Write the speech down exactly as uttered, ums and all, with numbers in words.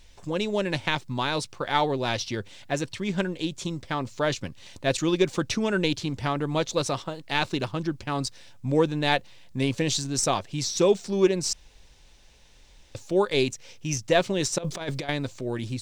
twenty-one and a half miles per hour last year as a three hundred eighteen pound freshman. That's really good for a two hundred eighteen pounder, much less an athlete one hundred pounds more than that. And then he finishes this off. He's so fluid in four eights. He's definitely a sub five guy in the forty. He's